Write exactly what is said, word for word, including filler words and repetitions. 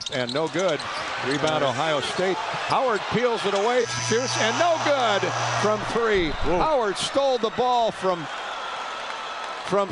And no good. Rebound Ohio State. Howard peels it away, shoots, and no good from three. Whoa. Howard stole the ball from